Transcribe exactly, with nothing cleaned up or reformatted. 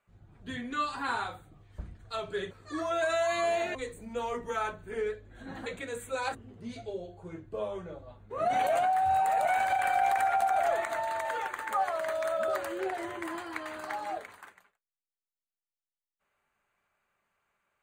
do not have a big way. It's no Brad Pitt. Taking a slash. The awkward boner.